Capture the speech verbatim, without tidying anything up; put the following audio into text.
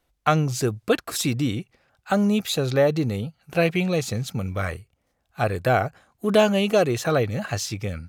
आं जोबोद खुसि दि आंनि फिसाज्लाया दिनै ड्राइभिं लाइसेन्स मोनबाय आरो दा उदाङै गारि सालायनो हासिगोन।